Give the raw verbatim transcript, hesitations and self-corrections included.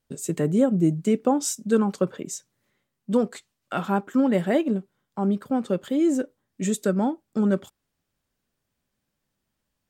c'est-à-dire des dépenses de l'entreprise. Donc, rappelons les règles. En micro-entreprise, justement, on ne prend